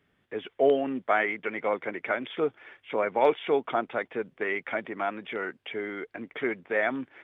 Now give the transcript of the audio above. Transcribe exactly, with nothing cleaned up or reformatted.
is owned by Donegal County Council, so I've also contacted the county manager to include them